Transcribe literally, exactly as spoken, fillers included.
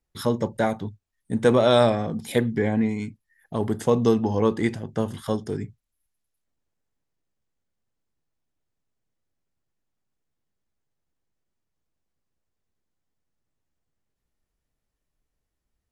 الخلطة بتاعته. انت بقى بتحب يعني او بتفضل بهارات ايه تحطها في الخلطة دي؟